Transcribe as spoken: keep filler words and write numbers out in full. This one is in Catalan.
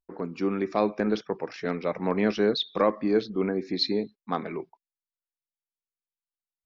Al conjunt li falten les proporcions harmonioses pròpies d'un edifici mameluc.